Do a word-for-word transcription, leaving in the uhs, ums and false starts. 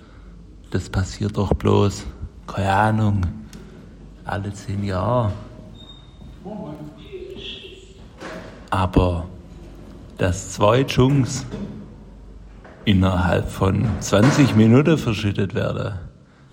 Das passiert doch bloß, keine Ahnung, alle zehn Jahre. Aber dass zwei Jungs innerhalb von zwanzig Minuten verschüttet werden,